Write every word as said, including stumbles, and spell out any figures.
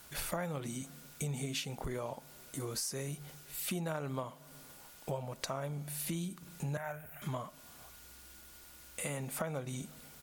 Finally, in Haitian Creole, you will say finalement. One more time, finalement. And finally,